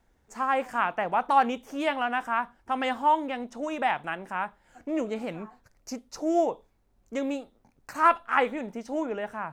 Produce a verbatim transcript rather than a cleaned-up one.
ใช่ค่ะแต่ว่าตอนนี้เที่ยงแล้วนะคะทำไมห้องยังชุ่ยแบบนั้นคะหนูจะเห็นทิชชู่ยังมีคราบไอก็อยู่ในทิชชู่อยู่เลยค่ะ